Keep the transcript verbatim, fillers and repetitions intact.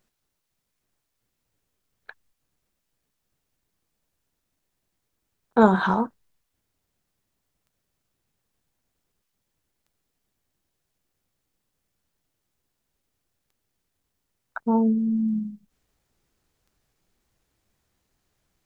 嗯，好。嗯，